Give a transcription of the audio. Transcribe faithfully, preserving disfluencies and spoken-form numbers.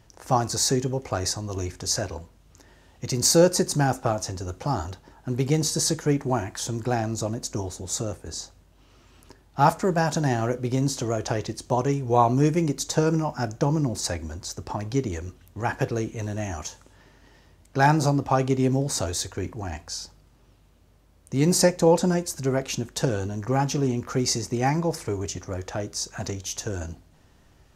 finds a suitable place on the leaf to settle. It inserts its mouthparts into the plant and begins to secrete wax from glands on its dorsal surface. After about an hour it begins to rotate its body while moving its terminal abdominal segments, the pygidium, rapidly in and out. Glands on the pygidium also secrete wax. The insect alternates the direction of turn and gradually increases the angle through which it rotates at each turn.